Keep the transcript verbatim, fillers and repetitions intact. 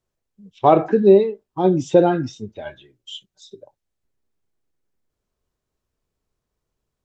Farkı ne? Hangi sen hangisini tercih ediyorsun mesela?